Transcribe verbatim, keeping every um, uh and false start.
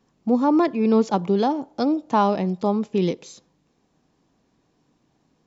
Mohamed Eunos Abdullah Eng Tow and Tom Phillips